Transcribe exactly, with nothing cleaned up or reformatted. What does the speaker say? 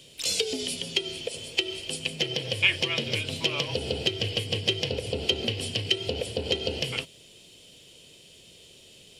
Hey, President Snow.